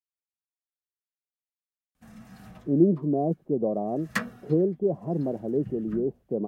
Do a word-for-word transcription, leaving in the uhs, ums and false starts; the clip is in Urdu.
اننگز میچ کے دوران کھیل کے ہر مرحلے کے لیے استعمال